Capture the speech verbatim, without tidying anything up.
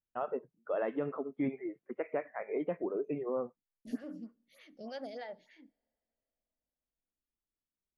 Nói về gọi là dân không chuyên thì, thì chắc chắn Hải nghĩ chắc phụ nữ sẽ nhiều hơn. Cũng có thể là